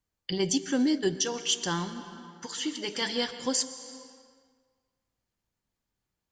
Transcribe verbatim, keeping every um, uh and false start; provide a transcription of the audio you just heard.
Les diplômés de Georgetown poursuivent des carrières prospères.